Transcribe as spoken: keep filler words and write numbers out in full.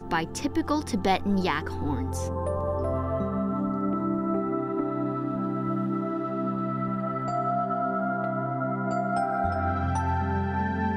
by typical Tibetan yak horns.